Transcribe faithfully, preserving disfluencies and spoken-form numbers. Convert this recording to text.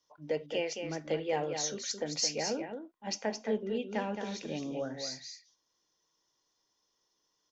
d'aquest material substancial ha estat traduït a altres llengües.